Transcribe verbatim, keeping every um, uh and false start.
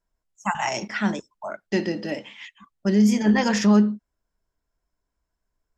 下来看了一会儿。对对对，我就记得那个时候